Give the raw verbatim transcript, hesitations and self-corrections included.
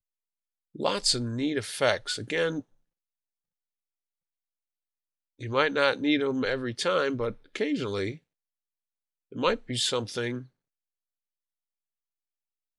Lots of neat effects. Again, you might not need them every time, but occasionally it might be something